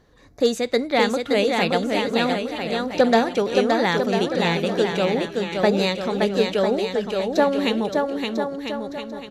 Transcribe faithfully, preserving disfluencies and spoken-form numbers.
thì sẽ tính ra mức thuế phải đóng khác nhau. Trong đó chủ yếu là phân biệt nhà để cư trú và nhà không để cư trú trong hạng mục.